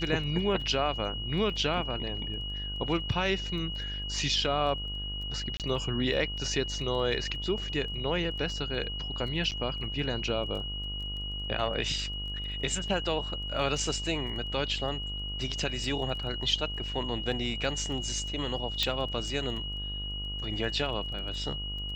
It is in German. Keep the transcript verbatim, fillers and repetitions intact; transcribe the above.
Wir lernen nur Java. Nur Java lernen wir. Obwohl Python, C Sharp, was gibt's noch? React ist jetzt neu. Es gibt so viele neue, bessere Programmiersprachen und wir lernen Java. Ja, aber ich... Es ist halt auch... Aber das ist das Ding mit Deutschland. Digitalisierung hat halt nicht stattgefunden und wenn die ganzen Systeme noch auf Java basieren, dann bringen die halt Java bei, weißt du?